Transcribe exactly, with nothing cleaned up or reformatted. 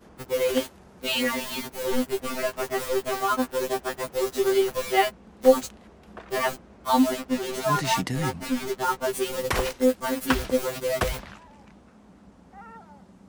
What is she doing?